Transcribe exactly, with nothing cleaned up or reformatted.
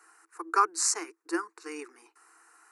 For God's sake, don't leave me.